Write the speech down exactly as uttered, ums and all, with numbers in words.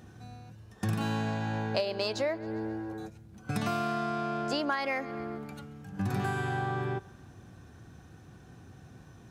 A major, D minor,